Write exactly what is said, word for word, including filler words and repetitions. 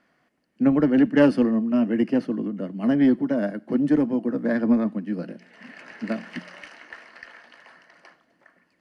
இன்னும் கூட வெளிப்படையாக சொல்லணும்னா வேடிக்கையாக சொல்லுதுன்றார். மனைவியை கூட கொஞ்சிறப்போ கூட வேகமாக தான் கொஞ்சுவார்.